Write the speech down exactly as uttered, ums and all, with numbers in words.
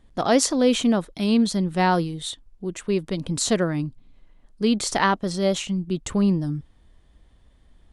The isolation of aims and values, which we have been considering, leads to opposition between them.